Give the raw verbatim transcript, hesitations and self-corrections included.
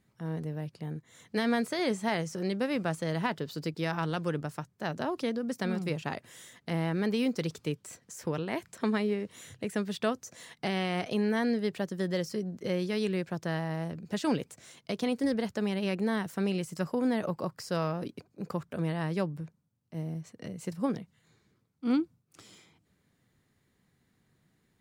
Ja, det är verkligen... När man säger så här, så ni behöver ju bara säga det här typ, så tycker jag alla borde bara fatta att ah, okej, okay, då bestämmer vi mm. att vi gör så här. Eh, men det är ju inte riktigt så lätt, har man ju liksom förstått. Eh, innan vi pratar vidare så eh, jag gillar ju att prata personligt. Eh, kan inte ni berätta om era egna familjesituationer och också kort om era jobbsituationer? Eh, mm.